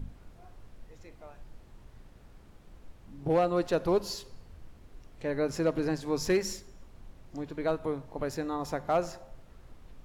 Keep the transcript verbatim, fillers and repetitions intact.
Boa noite a todos. Quero agradecer a presença de vocês. Muito obrigado por comparecer na nossa casa.